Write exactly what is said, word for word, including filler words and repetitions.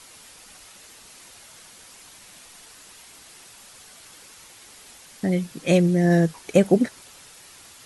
Ê, em, ơ, em cũng